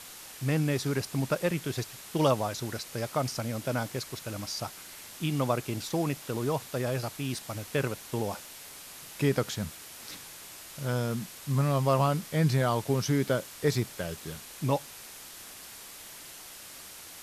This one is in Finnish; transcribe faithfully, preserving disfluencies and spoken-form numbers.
menneisyydestä, mutta erityisesti tulevaisuudesta. Ja kanssani on tänään keskustelemassa Innovarkin suunnittelujohtaja Esa Piispanen. Tervetuloa. Kiitoksia. Minulla on varmaan ensin alkuun syytä esittäytyä. No.